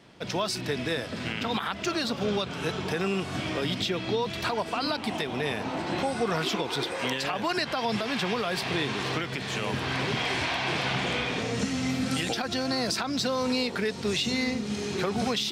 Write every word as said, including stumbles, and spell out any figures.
좋았을 텐데 음. 조금 앞쪽에서 보고가 되는 위치였고 타구가 빨랐기 때문에 포구를 할 수가 없었습니다. 예. 잡아냈다고 한다면 정말 나이스 플레이인 거죠. 그렇겠죠. 일 차전에 삼성이 그랬듯이 결국은